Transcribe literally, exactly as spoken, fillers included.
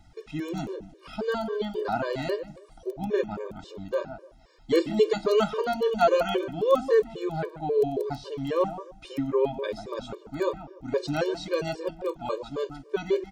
비유는 하나님 나라의 복음에 관한 것입니다. 예수님께서는 하나님 나라를 무엇에 비유하고 하시며 비유로 말씀하셨고요. 우리가 지난 시간에 살펴보았지만 특별히